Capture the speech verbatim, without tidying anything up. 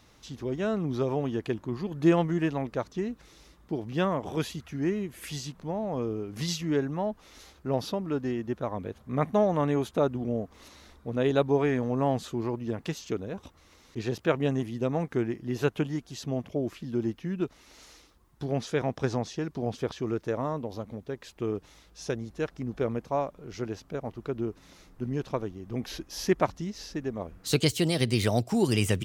Citoyens, nous avons il y a quelques jours déambulé dans le quartier pour bien resituer physiquement, euh, visuellement l'ensemble des, des paramètres. Maintenant, on en est au stade où on, on a élaboré et on lance aujourd'hui un questionnaire. Et j'espère bien évidemment que les, les ateliers qui se monteront au fil de l'étude pourront se faire en présentiel, pourront se faire sur le terrain, dans un contexte sanitaire qui nous permettra, je l'espère en tout cas, de, de mieux travailler. Donc c'est parti, c'est démarré. Ce questionnaire est déjà en cours et les habitants